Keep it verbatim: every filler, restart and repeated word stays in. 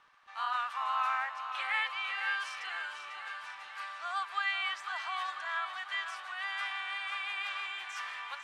are hard to get used to. Love waves the whole down with its weight.